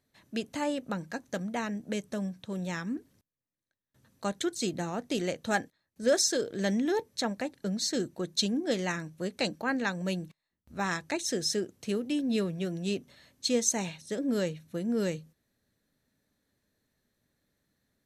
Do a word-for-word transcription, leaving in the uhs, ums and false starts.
bị thay bằng các tấm đan bê tông thô nhám. Có chút gì đó tỷ lệ thuận giữa sự lấn lướt trong cách ứng xử của chính người làng với cảnh quan làng mình và cách xử sự thiếu đi nhiều nhường nhịn, chia sẻ giữa người với người.